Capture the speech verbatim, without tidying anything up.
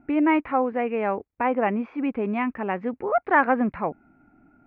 बे नायथाव जायगायाव बायग्रानि सिबिथायनि आंखाला जोबोद रागा जोंथाव।